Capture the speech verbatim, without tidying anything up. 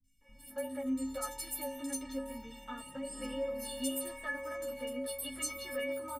తనని టార్చర్ చేస్తున్నట్టు చెప్పింది. ఆ అబ్బాయి పేరు ఏం చేస్తాడో కూడా నాకు తెలియదు. ఇక్కడి నుంచి వెళ్ళక